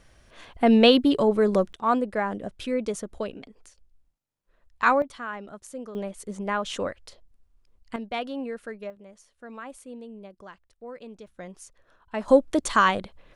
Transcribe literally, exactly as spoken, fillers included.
and may be overlooked on the ground of pure disappointment. Our time of singleness is now short, and begging your forgiveness for my seeming neglect or indifference, I hope the tide,